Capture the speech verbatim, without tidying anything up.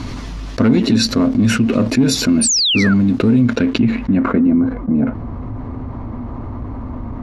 Правительства несут ответственность за мониторинг таких необходимых мер.